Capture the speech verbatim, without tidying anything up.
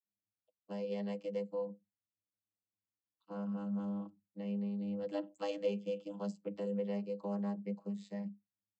वही है ना कि देखो। हाँ हाँ हाँ, नहीं नहीं नहीं, मतलब वही देखिए कि हॉस्पिटल में रह के कौन आदमी खुश है।